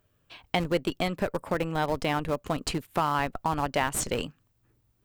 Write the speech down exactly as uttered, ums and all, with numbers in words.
and with the input recording level down to a point two five on Audacity.